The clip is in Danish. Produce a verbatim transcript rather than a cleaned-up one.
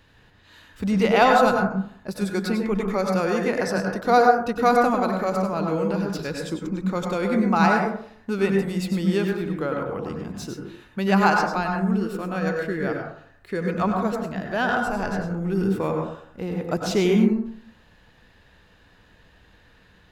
Fordi det er jo sådan, altså du skal jo tænke på, at det koster jo ikke, altså det, koster, det koster mig, hvad det koster mig at låne dig halvtreds tusind. Det koster jo ikke mig nødvendigvis mere, fordi du gør det over længere tid. Men jeg har altså bare en mulighed for, når jeg kører, kører mine omkostninger i vejret, så har jeg altså en mulighed for øh, at tjene